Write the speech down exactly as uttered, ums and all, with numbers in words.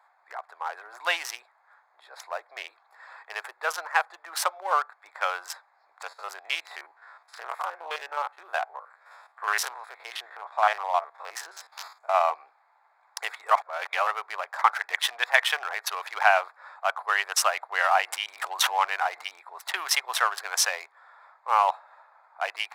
The optimizer is lazy, just like me, and if it doesn't have to do some work because it just doesn't need to, it's going to find a way to not do that work. Query simplification can apply in a lot of places. Um, if you, oh, it would be like contradiction detection, right? So if you have a query that's like where I D equals one and I D equals two, S Q L Server is going to say, well, I D